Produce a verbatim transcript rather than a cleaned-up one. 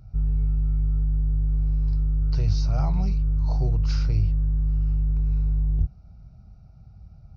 ты самый худший